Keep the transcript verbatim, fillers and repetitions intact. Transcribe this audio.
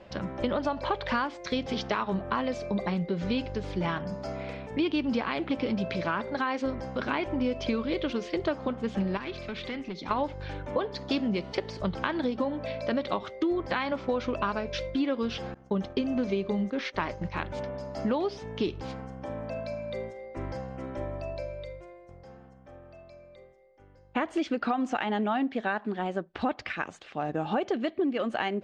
In unserem Podcast dreht sich darum alles um ein bewegtes Lernen. Wir geben dir Einblicke in die Piratenreise, bereiten dir theoretisches Hintergrundwissen leicht verständlich auf und geben dir Tipps und Anregungen, damit auch du deine Vorschularbeit spielerisch und in Bewegung gestalten kannst. Los geht's! Herzlich willkommen zu einer neuen Piratenreise-Podcast-Folge. Heute widmen wir uns einem